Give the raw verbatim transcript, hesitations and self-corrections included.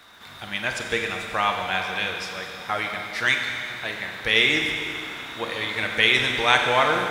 I mean, that's a big enough problem as it is. Like, how are you going to drink? How are you going to bathe? What, are you going to bathe in black water?